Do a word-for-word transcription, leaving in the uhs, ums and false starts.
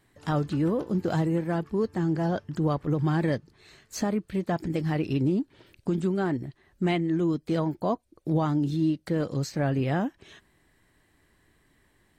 Audio untuk hari Rabu tanggal dua puluh Maret. Sari berita penting hari ini, kunjungan Menlu Tiongkok Wang Yi ke Australia,